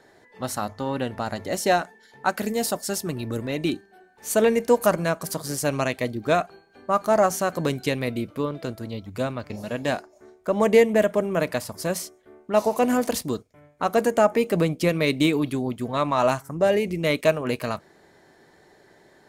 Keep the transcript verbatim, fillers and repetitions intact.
Masato dan para Jasya akhirnya sukses menghibur Medi. Selain itu karena kesuksesan mereka juga, maka rasa kebencian Medi pun tentunya juga makin mereda. Kemudian biarpun mereka sukses melakukan hal tersebut, akan tetapi kebencian Medi ujung-ujungnya malah kembali dinaikkan oleh kelak.